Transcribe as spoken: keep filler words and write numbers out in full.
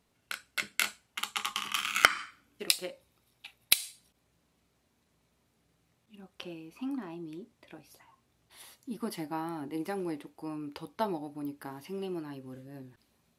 이렇게 이렇게 생라임이 들어있어요. 이거 제가 냉장고에 조금 뒀다 먹어보니까 생레몬 하이볼을